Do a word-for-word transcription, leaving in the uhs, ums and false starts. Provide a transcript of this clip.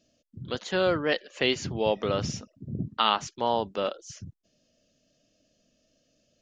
Mature red-faced warblers are small birds.